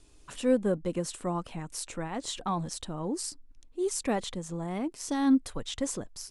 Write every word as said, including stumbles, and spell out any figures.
After the biggest frog had stretched all his toes, he stretched his legs and twitched his lips.